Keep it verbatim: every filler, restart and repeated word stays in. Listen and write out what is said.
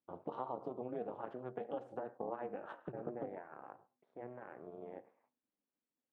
呃不好好做攻略的话，就会被饿死在国外的。真的呀，天哪，你